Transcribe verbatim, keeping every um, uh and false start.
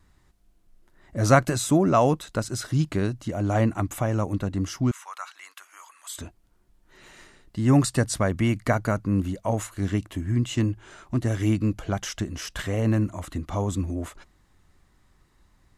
Er sagte es so laut, dass es Rike, die allein am Pfeiler unter dem Schulvordach lehnte, hören musste. Die Jungs der zwei B gackerten wie aufgeregte Hühnchen und der Regen platschte in Strähnen auf den Pausenhof,